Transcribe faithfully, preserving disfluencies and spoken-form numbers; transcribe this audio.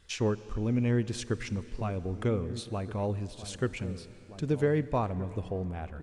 Short preliminary description of Pliable goes, like all his descriptions, to the very bottom of the whole matter.